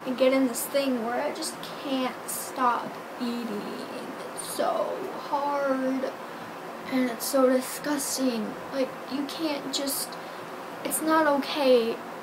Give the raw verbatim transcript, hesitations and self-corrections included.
and get in this thing where I just can't stop eating. It's so hard and it's so disgusting. Like, you can't just, it's not okay